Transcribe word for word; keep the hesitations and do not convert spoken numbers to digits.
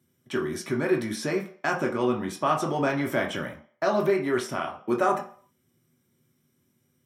Factory is committed to safe, ethical, and responsible manufacturing. Elevate your style without